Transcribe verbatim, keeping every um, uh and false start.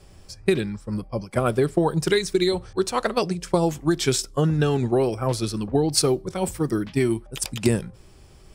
hidden from the public eye. Therefore, in today's video, we're talking about the twelve richest unknown royal houses in the world. So without further ado, let's begin.